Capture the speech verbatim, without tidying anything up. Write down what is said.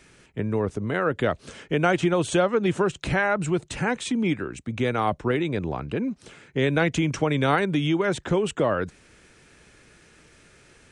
in North America. In nineteen oh seven, the first cabs with taximeters began operating in London. In nineteen twenty-nine, the U S Coast Guard